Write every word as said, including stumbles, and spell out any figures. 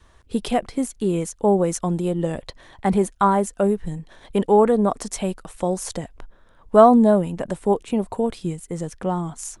He kept his ears always on the alert and his eyes open in order not to take a false step, well knowing that the fortune of courtiers is as glass.